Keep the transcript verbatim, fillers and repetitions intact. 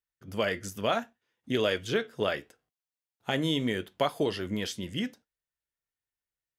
два икс два и LifeJack Lite. Они имеют похожий внешний вид,